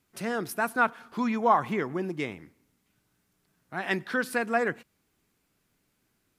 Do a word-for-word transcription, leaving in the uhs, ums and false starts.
attempts. That's not who you are. Here, win the game. Right? And Kerr said later,